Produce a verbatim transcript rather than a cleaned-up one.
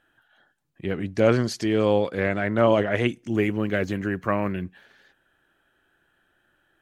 Yeah, he doesn't steal, and I know like I hate labeling guys injury prone, and